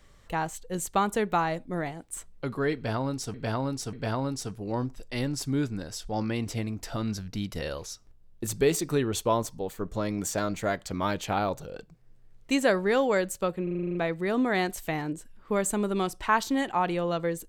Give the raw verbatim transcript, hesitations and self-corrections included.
Cast is sponsored by Marantz. A great balance of balance of balance of warmth and smoothness while maintaining tons of details. It's basically responsible for playing the soundtrack to my childhood. These are real words spoken by real Marantz fans who are some of the most passionate audio lovers